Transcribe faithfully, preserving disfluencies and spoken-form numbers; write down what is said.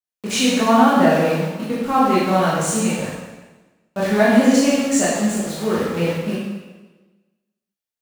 If she had gone on that way, he could probably have gone on deceiving her. But her unhesitating acceptance of his word made him weep.